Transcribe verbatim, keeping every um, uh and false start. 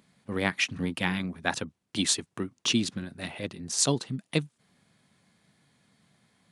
A reactionary gang with that abusive brute Cheeseman at their head insult him every